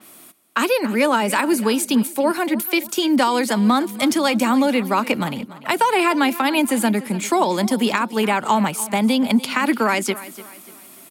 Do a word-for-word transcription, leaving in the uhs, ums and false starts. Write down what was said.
I didn't realize I was wasting four hundred fifteen dollars a month until I downloaded Rocket Money. I thought I had my finances under control until the app laid out all my spending and categorized it